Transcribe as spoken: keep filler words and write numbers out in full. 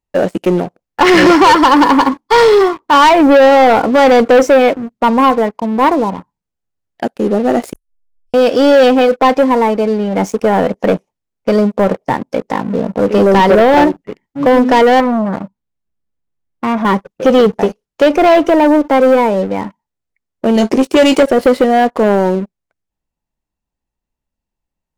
así que no. Ay, Dios. Bueno, entonces vamos a hablar con Bárbara. Ok, Bárbara, sí. Eh, y es el patio es al aire libre, así que va a haber precio, que es lo importante también, porque el calor, importante. con uh-huh. calor no. Ajá, Cristi, ¿qué cree que le gustaría a ella? Bueno, Cristi ahorita está obsesionada con